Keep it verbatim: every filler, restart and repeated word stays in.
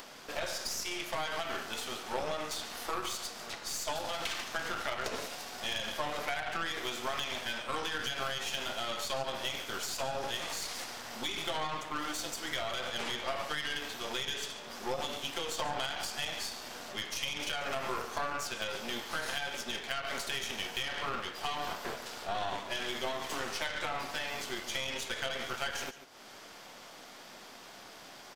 S C five hundred. This was Roland's first solvent printer cutter, and from the factory it was running an earlier generation of solvent ink. They're Sol inks. We've gone through since we got it, and we've upgraded it to the latest Roland EcoSol Max inks. We've changed out a number of parts. It has new print heads, new capping station, new damper, new pump, um, and we've gone through and checked on things. We've changed the cutting protection